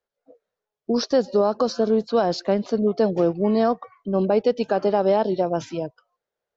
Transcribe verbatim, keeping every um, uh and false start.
Ustez doako zerbitzua eskaintzen duten webguneok nonbaitetik atera behar irabaziak.